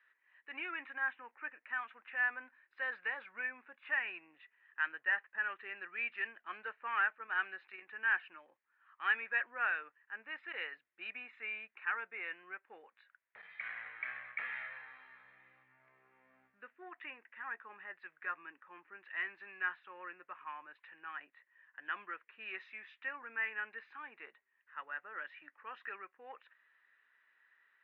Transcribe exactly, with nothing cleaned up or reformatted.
The new International Cricket Council chairman says there's room for change, and the death penalty in the region under fire from Amnesty International. I'm Yvette Rowe, and this is B B C Caribbean Report. The fourteenth CARICOM Heads of Government Conference ends in Nassau in the Bahamas tonight. A number of key issues still remain undecided. However, as Hugh Crossgill reports,